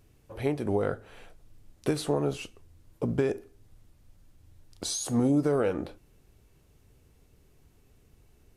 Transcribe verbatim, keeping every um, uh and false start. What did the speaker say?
painted wear. This one is a bit smoother and